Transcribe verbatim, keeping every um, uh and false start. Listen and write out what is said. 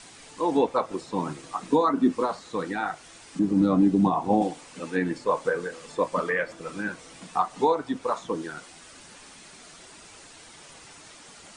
Vamos voltar para o sonho. Acorde para sonhar, diz o meu amigo Marrom, também em sua palestra, sua palestra, né? Acorde para sonhar.